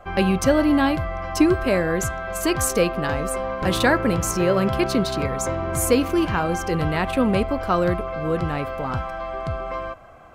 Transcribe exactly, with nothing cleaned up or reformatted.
a utility knife, two pears, six steak knives, a sharpening steel and kitchen shears, safely housed in a natural maple-colored wood knife block.